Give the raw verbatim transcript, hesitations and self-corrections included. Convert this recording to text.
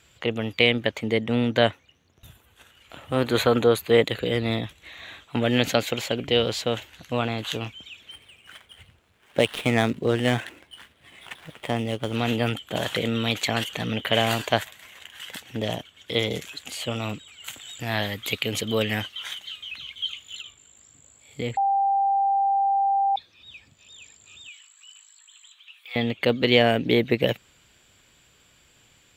तकरीबन टाइम पे थींदे दूंदा हो तुसां दोस्तों ये देखो इन्हें वण सां सुर सकते हो सो वणे चो पखी ना बोला था जगह मन जनता टाइम में चांचता मन खड़ा था दा ए सुनो चिकन से बोलना कबरिया बेबी का